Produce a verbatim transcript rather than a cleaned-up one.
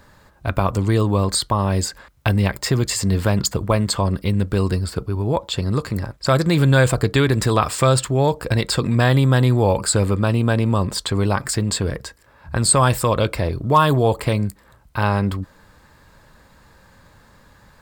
about the real-world spies and the activities and events that went on in the buildings that we were watching and looking at. So I didn't even know if I could do it until that first walk, and it took many, many walks over many, many months to relax into it. And so I thought, okay, why walking? And